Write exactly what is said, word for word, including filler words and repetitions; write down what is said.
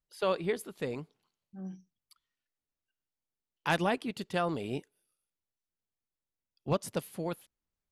So here's the thing. Mm. I'd like you to tell me what's the fourth